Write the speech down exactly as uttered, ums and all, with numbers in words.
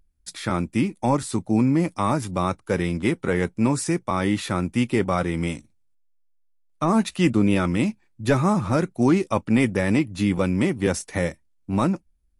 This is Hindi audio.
शांति और सुकून में आज बात करेंगे प्रयत्नों से पाई शांति के बारे में। आज की दुनिया में जहां हर कोई अपने दैनिक जीवन में व्यस्त है, मन